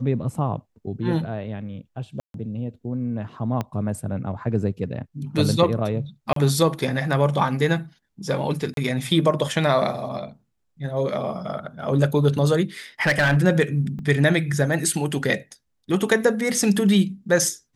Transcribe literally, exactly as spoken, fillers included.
بيبقى صعب مم. وبيبقى يعني اشبه بان هي تكون حماقة مثلا او حاجة زي كده يعني. ولا انت ايه بالظبط. رأيك؟ اه بالظبط، يعني احنا برضو عندنا زي ما قلت يعني في برضو عشان أ- يعني أ- اقول لك وجهة نظري. احنا كان عندنا بر- برنامج زمان اسمه اوتوكاد. الاوتوكاد ده بيرسم تو دي بس.